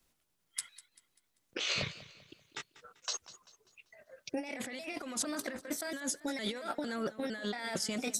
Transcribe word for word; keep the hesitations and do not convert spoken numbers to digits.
Me refería que como somos tres personas, una yo, una, una la paciente.